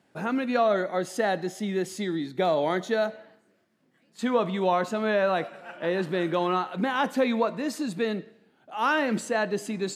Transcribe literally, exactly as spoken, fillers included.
How many of y'all are, are sad to see this series go, aren't you? Two of you are. Some of you are like, hey, it's been going on. Man, I tell you what, this has been, I am sad to see this